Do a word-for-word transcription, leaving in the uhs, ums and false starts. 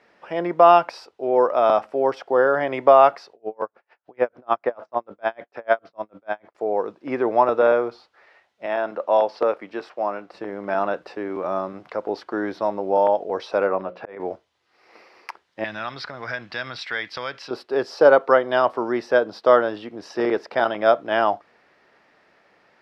handy box or a four square handy box, or we have knockouts on the back, tabs on the back for either one of those. And also if you just wanted to mount it to um, a couple of screws on the wall or set it on the table. And then I'm just going to go ahead and demonstrate. So it's just it's set up right now for reset and start, and as you can see, it's counting up now.